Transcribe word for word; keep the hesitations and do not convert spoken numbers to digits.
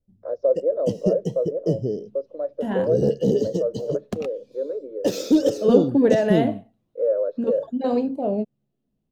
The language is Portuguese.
Ah, sozinha não, claro que sozinha não. Se fosse com mais pessoas, mas sozinha eu acho que eu não iria. Loucura, né? É, eu acho que é. Não, então.